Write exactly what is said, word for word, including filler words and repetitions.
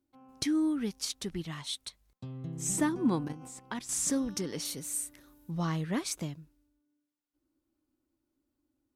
too rich to be rushed. Some moments are so delicious. Why rush them?